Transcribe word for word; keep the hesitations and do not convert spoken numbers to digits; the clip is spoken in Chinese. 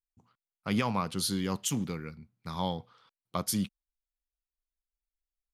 啊，要么就是要住的人，然后把自己